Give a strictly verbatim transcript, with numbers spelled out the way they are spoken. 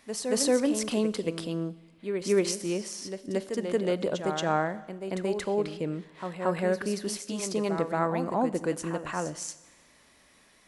The servants, the servants came to the king. Eurystheus lifted the lid of the jar, and they told him how Heracles was feasting and devouring all the goods in the palace.